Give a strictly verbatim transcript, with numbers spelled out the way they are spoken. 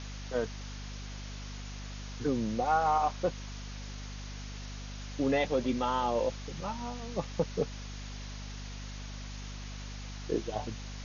Evet. Mao. Un eco di Mao. Mao. Esatto.